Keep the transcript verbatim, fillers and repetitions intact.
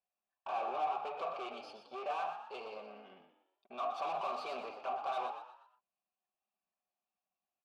algunos aspectos que ni siquiera eh, no somos conscientes, estamos tan